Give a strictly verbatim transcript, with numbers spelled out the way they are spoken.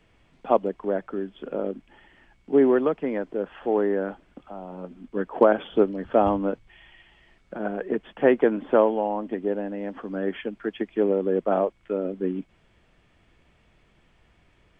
public records. Uh, we were looking at the FOIA uh, requests, and we found that uh, it's taken so long to get any information, particularly about uh, the